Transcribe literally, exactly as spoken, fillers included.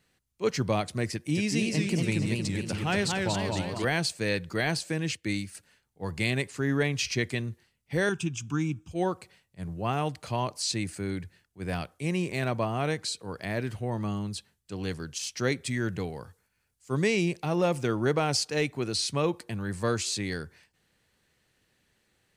ButcherBox makes it easy, easy and convenient, convenient to get the, to get highest, the highest quality, quality grass-fed, grass-finished beef, organic free-range chicken, heritage breed pork, and wild-caught seafood without any antibiotics or added hormones, delivered straight to your door. For me, I love their ribeye steak with a smoke and reverse sear.